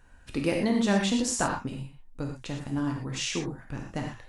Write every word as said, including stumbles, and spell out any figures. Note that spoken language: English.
to get an injunction to stop me. Both Jeff and I were sure about that.